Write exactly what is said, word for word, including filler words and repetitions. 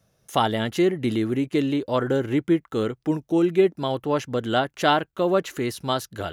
फाल्यांचेर delivery केल्ली order repeat कर पूण कोलगेट माउथवॉश बदला चार कवच फेस मास्क घाल.